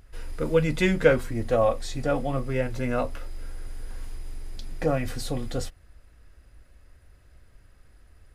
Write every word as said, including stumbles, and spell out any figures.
But when you do go for your darks, you don't want to be ending up going for sort of just